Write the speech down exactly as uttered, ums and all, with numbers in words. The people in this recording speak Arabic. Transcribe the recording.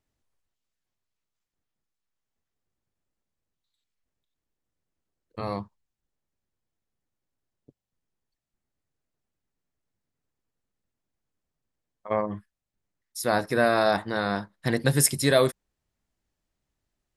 اه. اه. بس بعد كده احنا هنتنافس كتير قوي.